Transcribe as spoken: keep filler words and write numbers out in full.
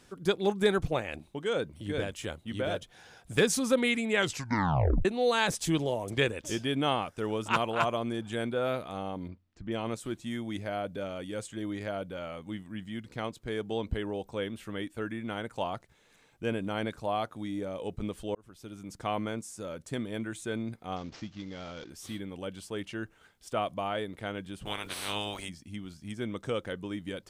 d- little dinner plan. Well, good. You good. betcha. You, you bet. Betcha. This was a meeting yesterday. Didn't last too long, did it? It did not. There was not a lot on the agenda. Um, to be honest with you, we had uh, yesterday we had uh, we reviewed accounts payable and payroll claims from eight thirty to nine o'clock. Then at nine o'clock, we uh, opened the floor for citizens' comments. Uh, Tim Anderson, um, seeking a seat in the legislature, stopped by and kind of just wanted to know. He's he was he's in McCook, I believe, yet